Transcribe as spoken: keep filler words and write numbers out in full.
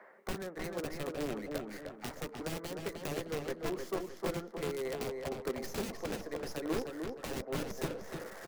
Tiene un riesgo de la salud pública. Afortunadamente, esta vez los recursos fueron eh, autorizados por la Secretaría de Salud para poder ser